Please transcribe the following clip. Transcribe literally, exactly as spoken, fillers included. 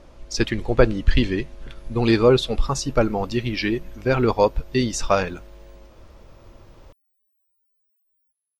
C'est une compagnie privée, dont les vols sont principalement dirigés vers l'Europe et Israël.